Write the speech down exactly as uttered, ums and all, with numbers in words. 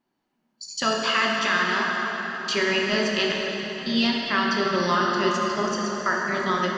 So Tadjana, Jorinda's and Ian found to belong to his closest partners on the